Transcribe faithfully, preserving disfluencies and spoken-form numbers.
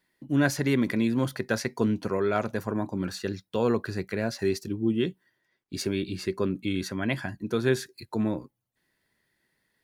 una serie de mecanismos que te hace controlar de forma comercial todo lo que se crea, se distribuye y se, y se, y se maneja. Entonces, como